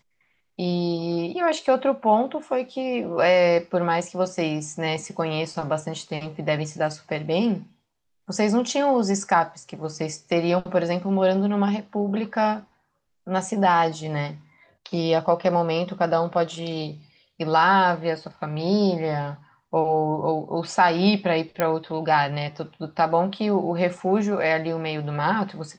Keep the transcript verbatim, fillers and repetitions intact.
E, e eu acho que outro ponto foi que, é, por mais que vocês, né, se conheçam há bastante tempo e devem se dar super bem, vocês não tinham os escapes que vocês teriam, por exemplo, morando numa república na cidade, né? Que a qualquer momento cada um pode ir lá ver a sua família ou, ou, ou sair para ir para outro lugar, né? Tudo, tá bom que o, o refúgio é ali o meio do mato, você